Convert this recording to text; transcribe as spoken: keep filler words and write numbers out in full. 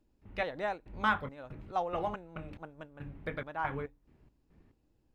แกอยากได้มากกว่านี้เหรอเราเราว่ามันมันมันมันเป็นไปไม่ได้เว้ย